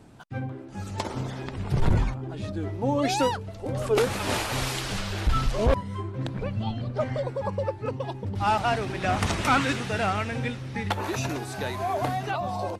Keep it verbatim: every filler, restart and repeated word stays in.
Ajude moi, je te... ആഹാരവുമില്ല.